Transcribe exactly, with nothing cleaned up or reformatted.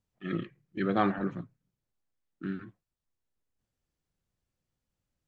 يعني بيبقى طعمه حلو فعلا. مم.